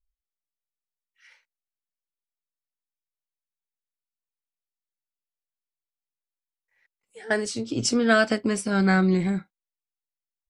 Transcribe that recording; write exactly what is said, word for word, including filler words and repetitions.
Yani çünkü içimin rahat etmesi önemli. Ha.